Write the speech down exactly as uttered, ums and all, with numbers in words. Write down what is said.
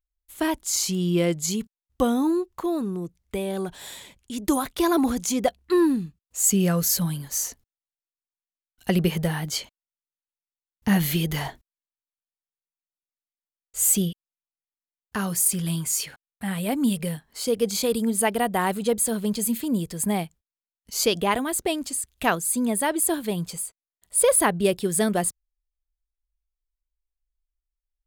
Fatia de pão com Nutella e dou aquela mordida. Hum. Se aos sonhos, a liberdade, a vida. Se ao silêncio. Ai, amiga, chega de cheirinho desagradável de absorventes infinitos, né? Chegaram as pentes, calcinhas absorventes. Você sabia que usando as